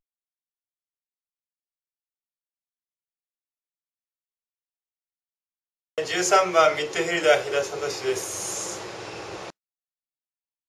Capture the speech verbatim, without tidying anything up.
じゅうさんばんミッドフィルダー飛田聡です。